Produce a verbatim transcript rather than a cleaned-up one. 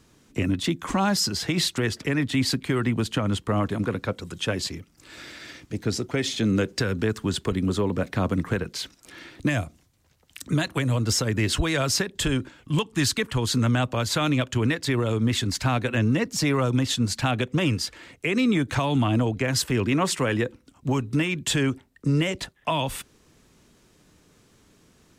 energy crisis. He stressed energy security was China's priority. I'm going to cut to the chase here because the question that uh, Beth was putting was all about carbon credits. Now, Matt went on to say this: we are set to look this gift horse in the mouth by signing up to a net zero emissions target. And net zero emissions target means any new coal mine or gas field in Australia would need to net off